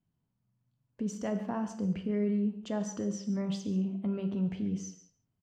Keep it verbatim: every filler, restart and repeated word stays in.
Be steadfast in purity, justice, mercy, and making peace.